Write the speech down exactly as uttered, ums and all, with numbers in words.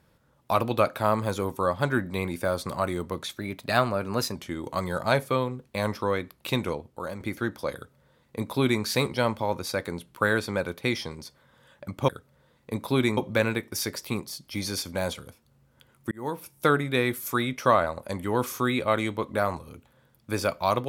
Audible dot com has over one hundred eighty thousand audiobooks for you to download and listen to on your iPhone, Android, Kindle, or M P three player, including Saint John Paul the Second's Prayers and Meditations, and Pope, including Pope Benedict the Sixteenth's Jesus of Nazareth. For your thirty-day free trial and your free audiobook download, visit Audible.